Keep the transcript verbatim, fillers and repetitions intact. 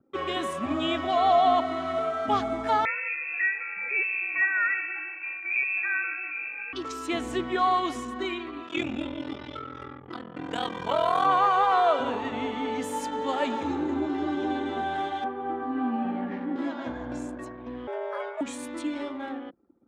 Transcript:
Без него пока и все звезды ему отдавали свою нежность. Опустела